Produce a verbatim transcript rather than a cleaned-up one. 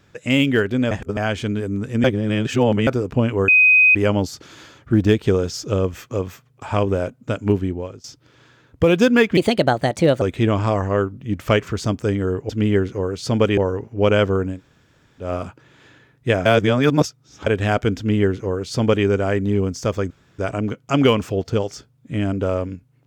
anger. It didn't have the passion, and, and, and it showed me to the point where it'd be almost ridiculous of of how that, that movie was. But it did make me think about that too, of like, you know, how hard you'd fight for something, or, or me, or or somebody, or whatever, and it, uh, yeah, the only unless it had happened to me, or or somebody that I knew and stuff like that, I'm I'm going full tilt, and um,